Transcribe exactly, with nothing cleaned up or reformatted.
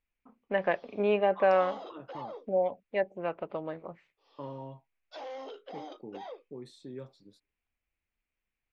なんか、新潟はいはい。のやつだったと思います。ああ、結構美味しいやつです。